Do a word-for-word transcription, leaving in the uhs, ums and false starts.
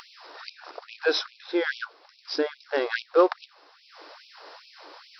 This here, same thing. I built